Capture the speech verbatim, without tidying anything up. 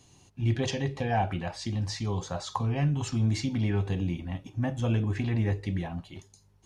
Li precedette rapida, silenziosa, scorrendo su invisibili rotelline, in mezzo alle due file di letti bianchi.